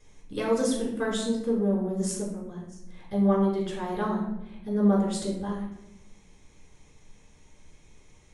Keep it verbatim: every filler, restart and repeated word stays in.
The eldest went first into the room where the slipper was, and wanted to try it on, and the mother stood by.